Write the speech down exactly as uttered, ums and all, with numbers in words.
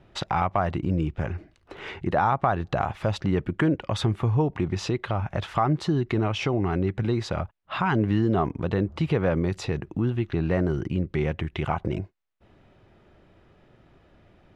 arbejde i Nepal. Et arbejde, der først lige er begyndt, og som forhåbentlig vil sikre, at fremtidige generationer af nepalesere har en viden om, hvordan de kan være med til at udvikle landet i en bæredygtig retning.